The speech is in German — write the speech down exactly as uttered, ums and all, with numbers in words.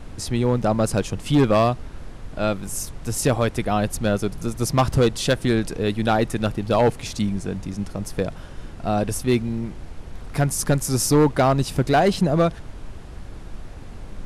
Millionen damals halt schon viel war. Äh, das, das ist ja heute gar nichts mehr. Also das, das macht heute Sheffield äh, United, nachdem sie aufgestiegen sind, diesen Transfer. Äh, deswegen kannst, kannst du das so gar nicht vergleichen, aber